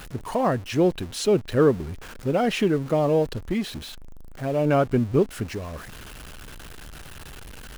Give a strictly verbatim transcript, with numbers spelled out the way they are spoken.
The car jolted so terribly that I should have gone all to pieces, had I not been built for jarring.